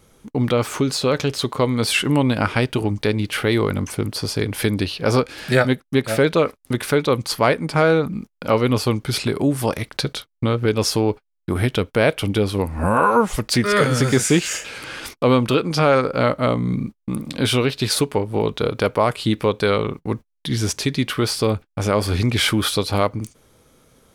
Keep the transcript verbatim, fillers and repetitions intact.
um da full circle zu kommen, es ist immer eine Erheiterung, Danny Trejo in einem Film zu sehen, finde ich. Also ja, mir, mir, ja. gefällt er, mir gefällt er im zweiten Teil, auch wenn er so ein bisschen overacted, ne? Wenn er so, you hit a bat und der so verzieht das ganze Gesicht. Aber im dritten Teil äh, ähm, ist er richtig super, wo der, der Barkeeper, der, wo dieses Titty-Twister, was sie auch so hingeschustert haben,